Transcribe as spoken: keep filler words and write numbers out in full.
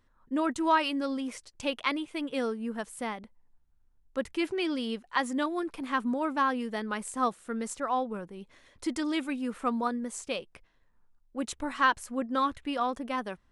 nor do I in the least take anything ill you have said. But give me leave, as no one can have more value than myself for Mister Allworthy, to deliver you from one mistake, which perhaps would not be altogether